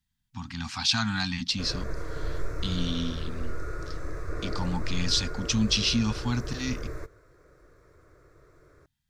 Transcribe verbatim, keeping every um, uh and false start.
porque lo fallaron al hechizo, y, y como que se escuchó un chillido fuerte